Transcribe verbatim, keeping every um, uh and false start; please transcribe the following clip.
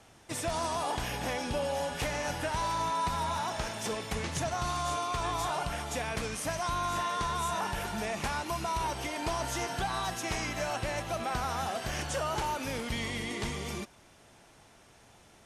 행복했다 촛불처럼 짧은 사랑 내 한 번 막힘없이 빠지려 했건만 저 하늘이